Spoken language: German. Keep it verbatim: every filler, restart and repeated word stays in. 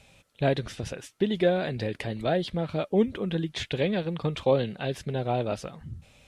Leitungswasser ist billiger, enthält keinen Weichmacher und unterliegt strengeren Kontrollen als Mineralwasser.